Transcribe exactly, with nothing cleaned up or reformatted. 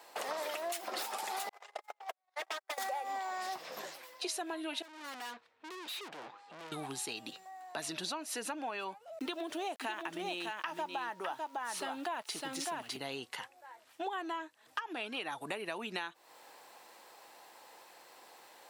Chisamaliro cha mwana ndi ntchito ndi uzedi. Pa zinthu zonse za moyo ndi munthu yekha amene akabadwa sangathe kudzisamalira yekha. Mwana amayenera kudalira wina